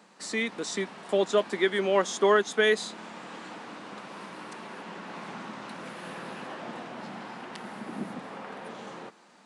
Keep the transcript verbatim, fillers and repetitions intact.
Seat, the seat folds up to give you more storage space.